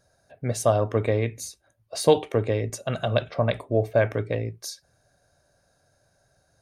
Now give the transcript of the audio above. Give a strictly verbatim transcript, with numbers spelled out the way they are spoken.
missile brigades, assault brigades and electronic warfare brigades.